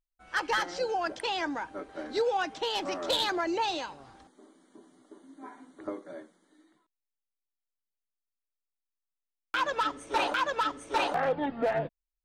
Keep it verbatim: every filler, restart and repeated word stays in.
I got you on camera. Okay. You on candid right. camera now. Okay. Out of my face. Out of my face.